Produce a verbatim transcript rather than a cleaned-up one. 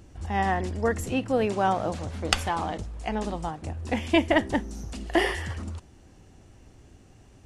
and works equally well over fruit salad and a little vodka.